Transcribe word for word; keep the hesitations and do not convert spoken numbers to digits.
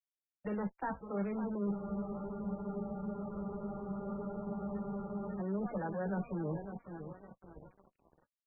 dello Stato rendimento. Talmente la guerra finita.